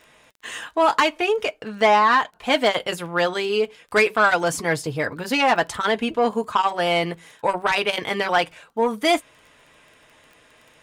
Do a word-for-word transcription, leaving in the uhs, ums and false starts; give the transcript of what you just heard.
Well, I think that pivot is really great for our listeners to hear, because we have a ton of people who call in or write in and they're like, well, this